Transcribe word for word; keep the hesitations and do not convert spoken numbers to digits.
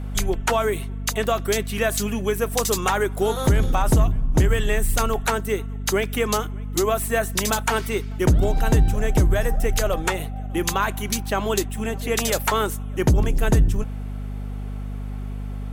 You will worry. Endo grand chila Zulu with a photo marry go grand passer. Maryland Sano Kante. Grand Kema. River says Nima Kante. The poor kind of tune get ready to take care of me. The mark be chamo the tune cheering your fans. The pommy kind of tune.